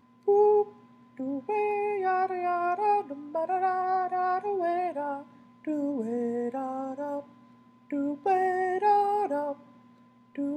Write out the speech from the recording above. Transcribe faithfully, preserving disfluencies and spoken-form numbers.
Do